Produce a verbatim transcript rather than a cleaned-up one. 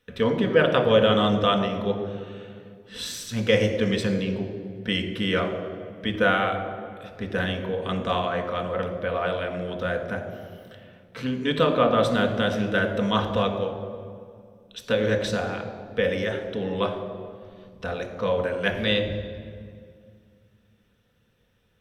Et jonkin verran voidaan antaa niin kuin sen kehittymisen niin kuin piikkiin ja pitää, pitää niin kuin antaa aikaa nuorille pelaajille ja muuta. Että nyt alkaa taas näyttää siltä, että mahtaako sitä yhdeksää peliä tulla tälle kaudelle. Niin.